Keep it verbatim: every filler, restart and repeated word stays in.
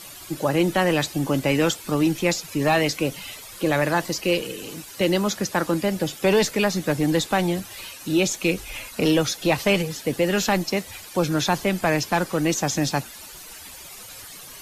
cuarenta de las cincuenta y dos provincias y ciudades, que, que la verdad es que tenemos que estar contentos, pero es que la situación de España y es que los quehaceres de Pedro Sánchez pues nos hacen para estar con esa sensación